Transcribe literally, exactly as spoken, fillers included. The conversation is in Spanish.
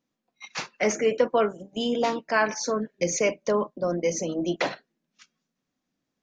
Escrito por Dylan Carlson, excepto donde se indica.